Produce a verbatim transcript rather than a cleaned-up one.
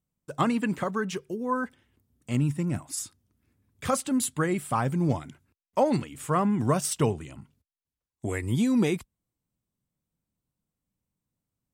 uneven coverage, or anything else. Custom Spray five in one. Only from Rust-Oleum. When you make